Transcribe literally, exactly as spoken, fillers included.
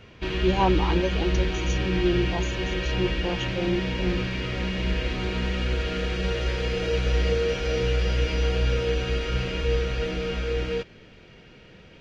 Die haben alles an Textilien, was sie sich nur vorstellen können.